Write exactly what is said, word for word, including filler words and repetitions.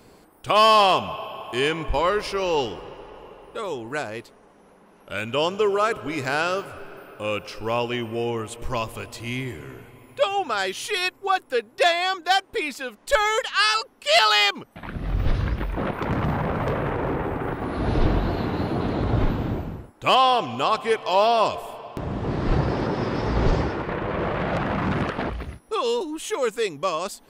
Tom, impartial. Oh, right. And on the right we have a Trolley Wars profiteer. Oh my shit, what the damn? That piece of turd, I'll kill him! Tom, knock it off! Oh, sure thing, boss.